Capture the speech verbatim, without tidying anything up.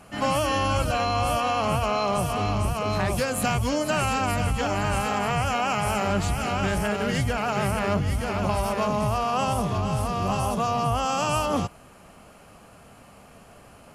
بالا اگه زبونم گشت بهت میگم بابا